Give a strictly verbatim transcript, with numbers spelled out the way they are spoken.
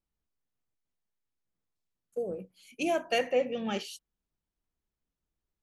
Foi. E até teve uma, his-